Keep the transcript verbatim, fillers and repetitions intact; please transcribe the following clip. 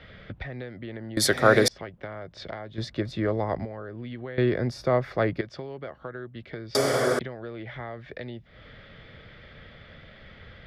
independent, being a music artist like that uh, just gives you a lot more leeway and stuff. Like, it's a little bit harder because you don't really have any